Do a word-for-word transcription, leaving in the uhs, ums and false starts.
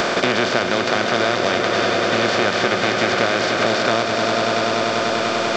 You just have no time for that? Like, you just see how should have beat these guys full stop?